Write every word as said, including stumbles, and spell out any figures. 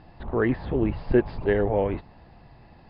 gracefully sits there while he's